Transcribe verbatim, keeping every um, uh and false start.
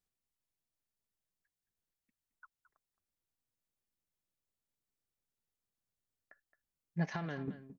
那他们